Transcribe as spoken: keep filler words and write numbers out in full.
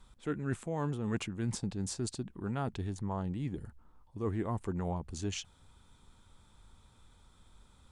Certain reforms on Richard Vincent insisted were not to his mind either, although he offered no opposition.